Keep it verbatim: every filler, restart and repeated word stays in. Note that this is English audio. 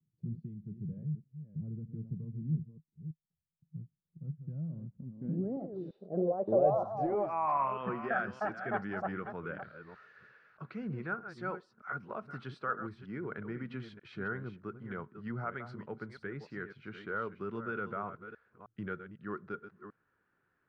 from seeing for today. How does that feel to both of you? Let's go. That sounds great. Rich and like a lot. Let's do it. Oh, yes. It's going to be a beautiful day. Okay, Nina, so I'd love to just start with you and maybe just sharing, a, you know, you having some open space here to just share a little bit about, you know, your the